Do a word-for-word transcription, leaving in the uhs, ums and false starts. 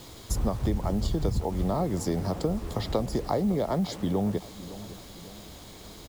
Nachdem Antje das Original gesehen hatte, verstand sie einige Anspielungen der